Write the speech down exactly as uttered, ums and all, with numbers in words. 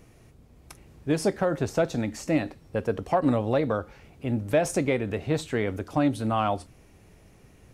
This occurred to such an extent that the Department of Labor investigated the history of the claims denials